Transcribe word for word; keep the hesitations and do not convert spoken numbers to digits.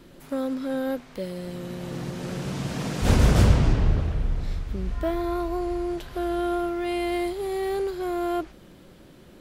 from her bed and bound her